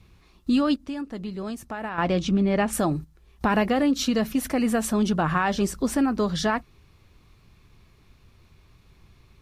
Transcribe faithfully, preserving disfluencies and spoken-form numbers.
e oitenta bilhões para a área de mineração. Para garantir a fiscalização de barragens, o senador Jacques